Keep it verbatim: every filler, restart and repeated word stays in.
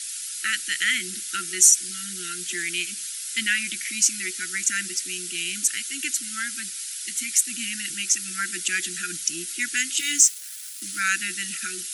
at the end of this long, long journey, and now you're decreasing the recovery time between games. I think it's more of a, it takes the game and it makes it more of a judge on how deep your bench is, rather than how